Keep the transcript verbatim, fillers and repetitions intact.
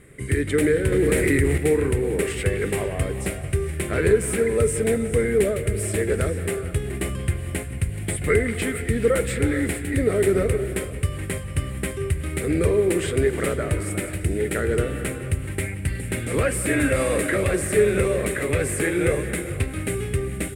Ведь умела и в буру шельмовать, а весело с ним было всегда. Вспыльчив и дрочлив иногда, но уж не продаст никогда. Василек, Василек, Василек,